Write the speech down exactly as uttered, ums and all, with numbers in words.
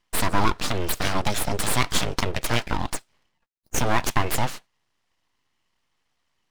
Several options for how this intersection can be tackled. Some are expensive,